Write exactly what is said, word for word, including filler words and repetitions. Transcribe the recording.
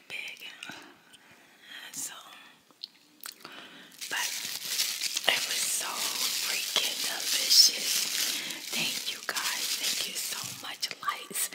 big. So, but it was so freaking delicious. Thank you guys. Thank you so much, Lights.